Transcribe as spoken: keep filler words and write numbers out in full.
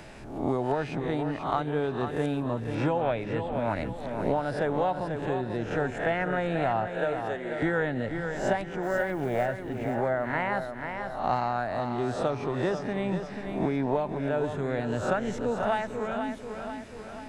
We're worshiping under the theme of joy this morning. I want to say welcome to the church family. Uh, those that are here in the sanctuary, we ask that you wear a mask uh, and do social distancing. We welcome those who are in the Sunday school classrooms.